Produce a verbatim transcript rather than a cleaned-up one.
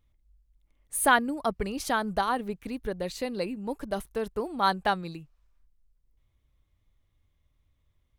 ਸਾਨੂੰ ਆਪਣੇ ਸ਼ਾਨਦਾਰ ਵਿਕਰੀ ਪ੍ਰਦਰਸ਼ਨ ਲਈ ਮੁੱਖ ਦਫ਼ਤਰ ਤੋਂ ਮਾਨਤਾ ਮਿਲੀ।